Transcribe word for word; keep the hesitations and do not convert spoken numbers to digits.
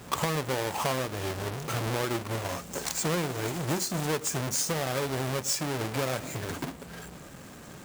carnival holiday, the Mardi Gras. So anyway, this is what's inside, and let's see what we got here.